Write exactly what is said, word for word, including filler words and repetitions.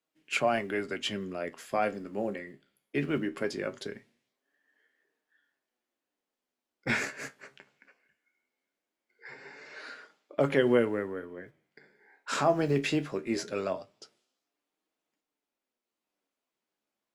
try and go to the gym like five in the morning, it will be pretty empty. Okay, wait, wait, wait, wait. How many people is a lot?